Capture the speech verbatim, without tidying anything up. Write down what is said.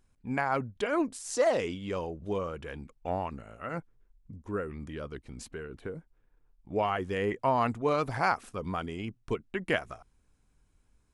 "Now don't say your word and honor," groaned the other conspirator. "Why, they aren't worth half the money put together."